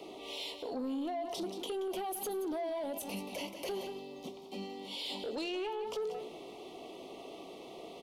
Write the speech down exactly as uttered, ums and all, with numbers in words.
We are clicking castanets. We are clicking.